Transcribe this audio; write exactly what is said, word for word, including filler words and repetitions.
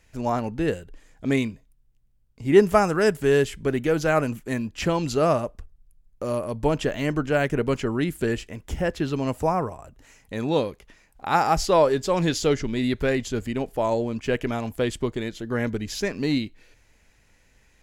than Lionel did. I mean, he didn't find the redfish, but he goes out and, and chums up uh, a bunch of amberjack and a bunch of reef fish and catches them on a fly rod. And look, I, I saw it's on his social media page, so if you don't follow him, check him out on Facebook and Instagram. But he sent me